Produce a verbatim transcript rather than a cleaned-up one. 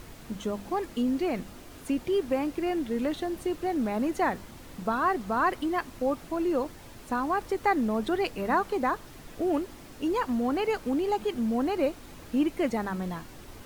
ᱡᱚᱠᱷᱚᱱ ᱤᱧᱨᱮᱱ city bank ᱨᱮᱱ ᱨᱤᱞᱮᱥᱚᱱᱥᱤᱯ ᱨᱮᱱ ᱢᱮᱱᱮᱡᱟᱨ ᱵᱟᱨ ᱵᱟᱨ ᱤᱧᱟᱹᱜ ᱯᱳᱨᱴᱯᱷᱳᱞᱤᱭᱳ ᱥᱟᱶᱟᱨ ᱪᱮᱛᱟᱱ ᱱᱚᱡᱚᱨᱮ ᱮᱲᱟᱣ ᱠᱮᱫᱟ ᱩᱱ ᱤᱧᱟᱹᱜ ᱢᱚᱱᱮᱨᱮ ᱩᱱᱤ ᱞᱟᱹᱜᱤᱫ ᱢᱚᱱᱮᱨᱮ ᱦᱤᱨᱠᱟᱹ ᱡᱟᱱᱟᱢ ᱮᱱᱟ ᱾